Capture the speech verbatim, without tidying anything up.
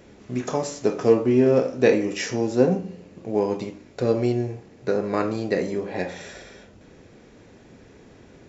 because the career that you chosen will determine the money that you have